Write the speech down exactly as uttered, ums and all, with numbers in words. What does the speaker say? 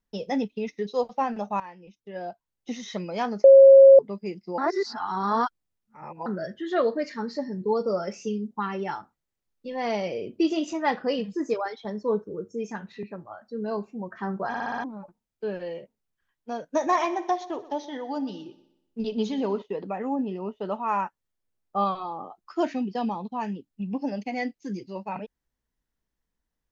你那你平时做饭的话，你是就是什么样的菜都可以做啊？是啥啊？就是我会尝试很多的新花样，因为毕竟现在可以自己完全做主，自己想吃什么就没有父母看管。啊，对，那那那哎，那但是但是如果你你你是留学对吧？如果你留学的话，呃，课程比较忙的话，你你不可能天天自己做饭吧？